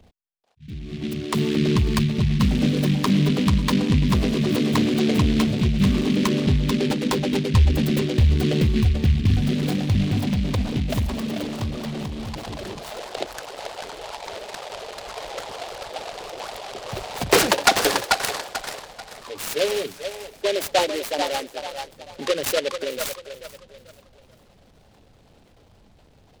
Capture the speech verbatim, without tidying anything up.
Buenas tardes, camarada. Buenas tardes,